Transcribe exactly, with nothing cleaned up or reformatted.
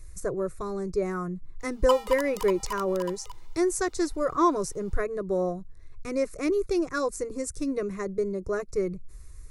that were fallen down, and built very great towers, and such as were almost impregnable. And if anything else in his kingdom had been neglected,